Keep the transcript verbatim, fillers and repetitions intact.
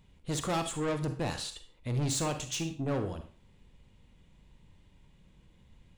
His crops were of the best, and he sought to cheat no one.